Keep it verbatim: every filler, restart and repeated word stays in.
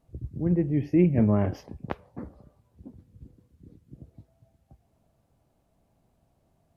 When did you see him last?